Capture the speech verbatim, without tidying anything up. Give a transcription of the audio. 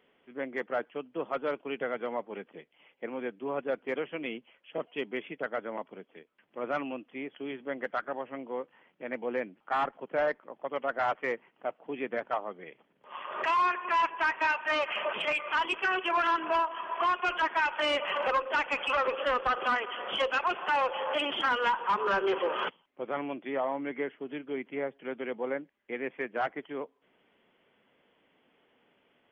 ব্যাংকে প্রায় চোদ্দ হাজার কোটি টাকা জমা পড়েছে। এর মধ্যে দু হাজার তেরো সনেই সবচেয়ে বেশি টাকা জমা পড়েছে। প্রধানমন্ত্রী সুইস ব্যাংকে টাকা প্রসঙ্গ এনে বলেন, কার কোথায় কত টাকা আছে তা খুঁজে দেখা হবে। কার কার টাকা আছে সেই তালিকাও যেমন আনবো, কত টাকা আছে এবং টাকা কিভাবে ফেরত আনতে হয় সে ব্যবস্থাও ইনশাআল্লাহ আমরা নেব। প্রধানমন্ত্রী আওয়ামী লীগের সুদীর্ঘ ইতিহাস তুলে ধরে বলেন, এদেশে যা কিছু